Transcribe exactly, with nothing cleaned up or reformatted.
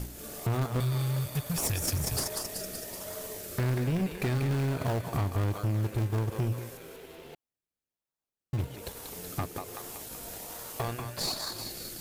Er lehnt gerne auch Arbeiten mit den Worten nicht ab. Und